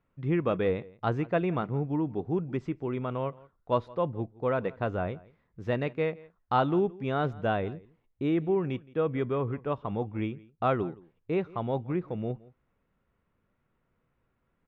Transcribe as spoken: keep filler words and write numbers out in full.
বৃদ্ধিৰ বাবে আজিকালি মানুহবোৰো বহুত বেছি পৰিমাণৰ কষ্ট ভোগ কৰা দেখা যায়, যেনেকে আলু, পিঁয়াজ, দাইল এইবোৰ নিত্য ব্যৱহৃত সামগ্ৰী আৰু এই সামগ্ৰীসমূহ